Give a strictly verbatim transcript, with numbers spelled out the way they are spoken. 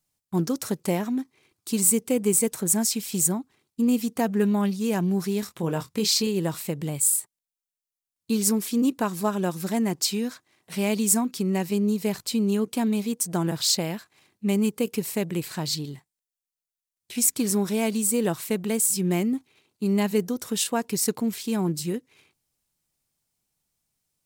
En d'autres termes, qu'ils étaient des êtres insuffisants, inévitablement liés à mourir pour leurs péchés et leurs faiblesses. Ils ont fini par voir leur vraie nature, réalisant qu'ils n'avaient ni vertu ni aucun mérite dans leur chair, mais n'étaient que faibles et fragiles. Puisqu'ils ont réalisé leurs faiblesses humaines, ils n'avaient d'autre choix que se confier en Dieu,